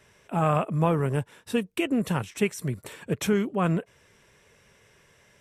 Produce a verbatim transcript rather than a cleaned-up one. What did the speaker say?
uh, Moringa. So get in touch, text me, uh, two one